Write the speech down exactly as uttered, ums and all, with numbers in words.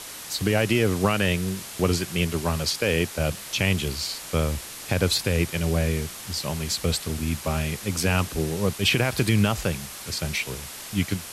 So the idea of running, what does it mean to run a state? That changes. The head of state, in a way, is only supposed to lead by example, or they should have to do nothing, essentially. You could